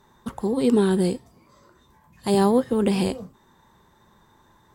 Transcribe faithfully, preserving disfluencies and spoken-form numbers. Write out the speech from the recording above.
markuu u imaaday ayaa wuxuu dhahay